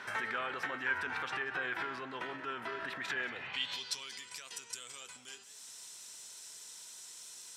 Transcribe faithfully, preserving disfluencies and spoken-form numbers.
Egal, dass man die Hälfte nicht versteht, ey, für so eine Runde würde ich mich schämen. Beat, wo toll gecuttet, der hört mit.